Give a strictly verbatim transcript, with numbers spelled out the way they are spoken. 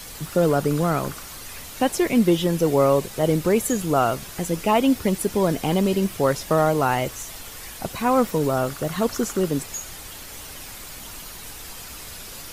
for a loving world. Fetzer envisions a world that embraces love as a guiding principle and animating force for our lives, a powerful love that helps us live in